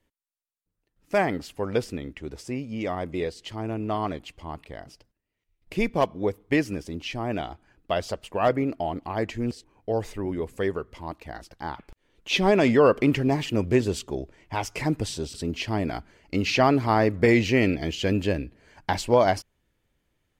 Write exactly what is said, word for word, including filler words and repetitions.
Thanks for listening to the C E I B S China Knowledge Podcast. Keep up with business in China by subscribing on iTunes or through your favorite podcast app. China-Europe International Business School has campuses in China, in Shanghai, Beijing, and Shenzhen, as well as